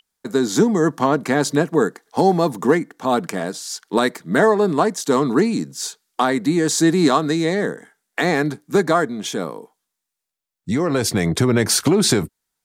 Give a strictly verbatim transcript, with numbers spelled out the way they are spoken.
The Zoomer Podcast Network, home of great podcasts like Marilyn Lightstone Reads, Idea City on the Air, and The Garden Show. You're listening to an exclusive